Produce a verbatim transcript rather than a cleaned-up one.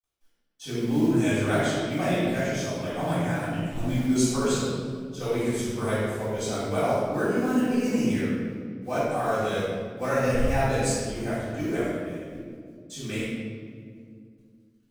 to move in that direction. You might even catch yourself like, "Oh my god, I'm becoming this person." So we can super hyper focus on, well, where do you want to be in a year? What are the what are the habits that you have to do every day to make